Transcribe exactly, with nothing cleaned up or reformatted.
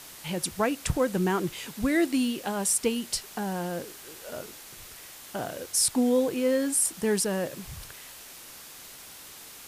heads right toward the mountain where the uh, state uh, uh, uh, school is. There's a